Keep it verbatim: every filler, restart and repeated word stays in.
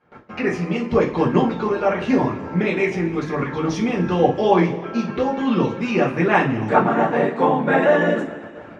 Crecimiento económico de la región merecen nuestro reconocimiento hoy y todos los días del año. Cámara de Comercio.